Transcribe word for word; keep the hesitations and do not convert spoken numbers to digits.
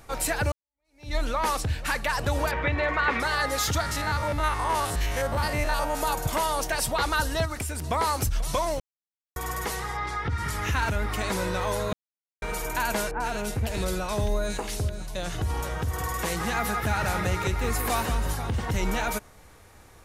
I got the weapon in my mind and stretch it out with my arms and write it out with my palms. That's why my lyrics is bombs. Boom. I done came a long way. I done, I done came a long way. Yeah. They never thought I'd make it this far. They never.